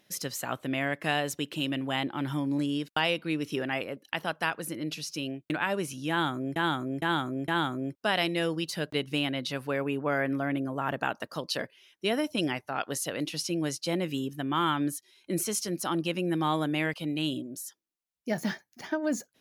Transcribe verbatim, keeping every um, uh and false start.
of South America as we came and went on home leave. I agree with you. And I I thought that was an interesting, you know, I was young, young, young, young, but I know we took advantage of where we were and learning a lot about the culture. The other thing I thought was so interesting was Genevieve, the mom's insistence on giving them all American names. Yeah, that, that was